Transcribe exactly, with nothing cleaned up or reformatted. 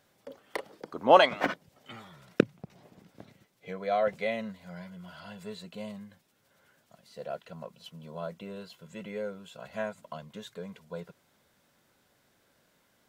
Good morning. Here we are again. Here I am in my high-vis again. I said I'd come up with some new ideas for videos. I have. I'm just going to weigh the